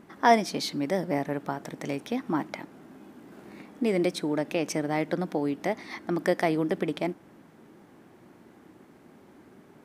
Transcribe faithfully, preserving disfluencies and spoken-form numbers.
അതിനുശേഷം ഇത് വേറൊരു പാത്രത്തിലേക്ക് മാറ്റാം. ഇനി ഇതിൻ്റെ ചൂടൊക്കെ ചെറുതായിട്ടൊന്ന് പോയിട്ട് നമുക്ക് കൈകൊണ്ട് പിടിക്കാൻ